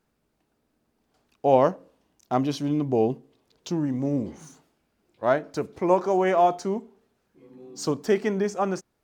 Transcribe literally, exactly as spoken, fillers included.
Or I'm just reading the bold, to remove, right? To pluck away R two. Remove. So taking this understanding